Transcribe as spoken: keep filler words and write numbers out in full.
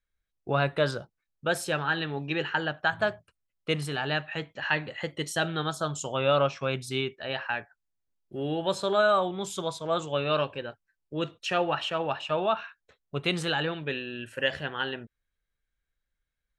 وهكذا. بس يا معلم، وتجيب الحله بتاعتك، تنزل عليها بحته حاجه، حته سمنه مثلا صغيره، شويه زيت، اي حاجه، وبصلايه او نص بصلايه صغيره كده، وتشوح شوح شوح، وتنزل عليهم بالفراخ يا معلم.